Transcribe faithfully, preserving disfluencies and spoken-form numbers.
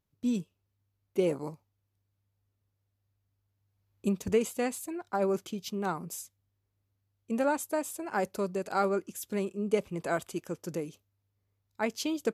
Be, devo. In today's lesson, I will teach nouns. In the last lesson, I thought that I will explain indefinite article today. I changed the